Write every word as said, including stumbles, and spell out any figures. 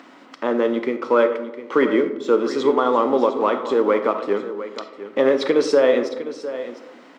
and then you can click preview. So this is what my alarm will look like to wake up to. And it's going to say,